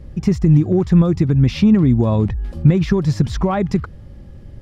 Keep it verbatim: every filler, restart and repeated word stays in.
latest in the automotive and machinery world, make sure to subscribe to